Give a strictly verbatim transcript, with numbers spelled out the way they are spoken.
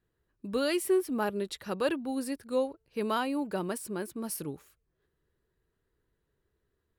بٲے سٕنٛز مرنٕچ خبر بوٗزِتھ گوٚو ہمایوں غمس منٛز مصروٗف۔